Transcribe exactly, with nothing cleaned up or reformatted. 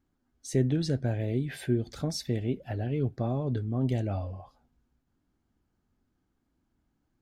Ces deux appareils furent transférés à l'aéroport de Mangalore.